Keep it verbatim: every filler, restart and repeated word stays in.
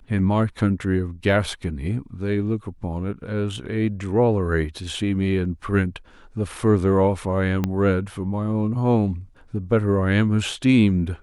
In my country of Gascony, they look upon it as a drollery to see me in print. The further off I am read from my own home, the better I am esteemed.